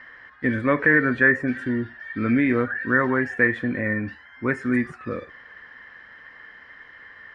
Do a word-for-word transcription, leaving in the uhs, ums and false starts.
It is located adjacent to Lamia railway station and Westleagues Club.